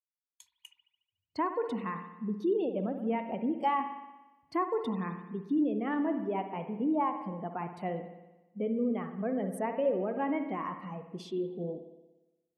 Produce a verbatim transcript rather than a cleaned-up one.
Takutaha biki ne da mabiya ɗariƙa Takutaha biki ne na mabiya ƙadiriya kan gabatar don nuna murnar zagayowar ranar da aka haifi shehu.